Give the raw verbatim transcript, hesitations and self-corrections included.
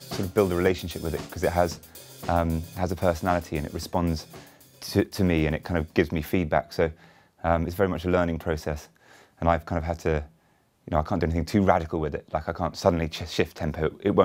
sort of build a relationship with it because it has um, has a personality and it responds to, to me and it kind of gives me feedback. So um, it's very much a learning process, and I've kind of had to, you know, I can't do anything too radical with it. Like I can't suddenly shift tempo. It won't